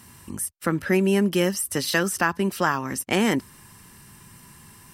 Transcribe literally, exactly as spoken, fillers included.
From premium gifts to show-stopping flowers and